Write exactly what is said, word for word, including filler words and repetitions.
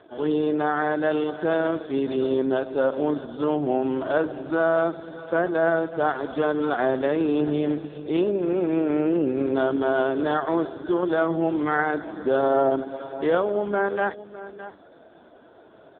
وَإِنَّ عَلَى الْكَافِرِينَ تَؤُزُّهُمْ أَزًّا فَلَا تَعْجَلْ عَلَيْهِمْ إِنَّمَا نَعُدُّ لَهُمْ عَدًّا يَوْمَ نَحْشُرُ